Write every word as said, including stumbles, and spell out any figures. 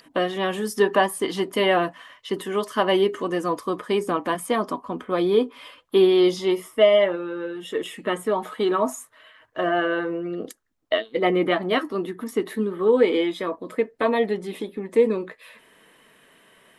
Heu, je viens juste de passer j'étais, heu, j'ai toujours travaillé pour des entreprises dans le passé en tant qu'employée et j'ai fait, heu, je je suis passée en freelance, hem, heu, l'année dernière, donc du coup, c'est tout nouveau et j'ai rencontré pas mal de difficultés donc